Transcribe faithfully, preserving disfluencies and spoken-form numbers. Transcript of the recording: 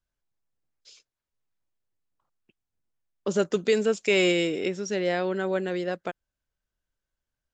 O sea, ¿tú piensas que eso sería una buena vida para...